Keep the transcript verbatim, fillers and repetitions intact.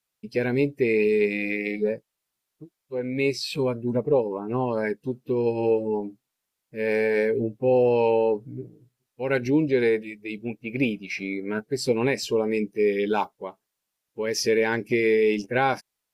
chiaramente eh, tutto è messo ad una prova, no? È tutto eh, un po', può raggiungere de- dei punti critici, ma questo non è solamente l'acqua, può essere anche il traffico.